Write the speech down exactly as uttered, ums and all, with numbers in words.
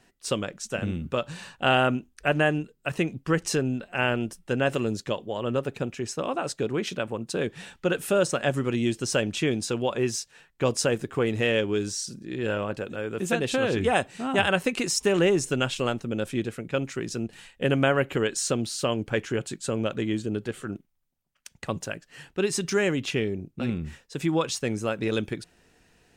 some extent. Mm. But um, and then I think Britain and the Netherlands got one, and other countries thought, oh, that's good, we should have one too. But at first, like, everybody used the same tune. So what is God Save the Queen here was, you know, I don't know, the is Finnish. That true? Yeah, oh. yeah, and I think it still is the national anthem in a few different countries. And in America, it's some song, patriotic song that they used in a different context. But it's a dreary tune. Like, mm. So if you watch things like the Olympics,